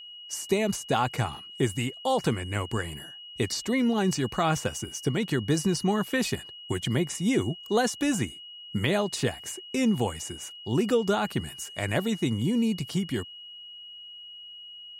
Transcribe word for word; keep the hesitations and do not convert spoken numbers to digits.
Stamps dot com is the ultimate no-brainer. It streamlines your processes to make your business more efficient, which makes you less busy. Mail checks, invoices, legal documents, and everything you need to keep your